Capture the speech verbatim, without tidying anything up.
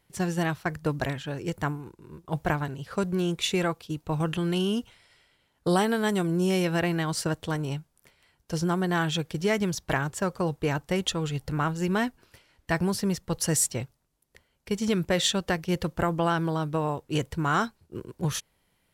sa vyzerá fakt dobre, že je tam opravený chodník, široký, pohodlný, len na ňom nie je verejné osvetlenie. To znamená, že keď ja idem z práce okolo piatej, čo už je tma v zime, tak musím ísť po ceste. Keď idem pešo, tak je to problém, lebo je tma, už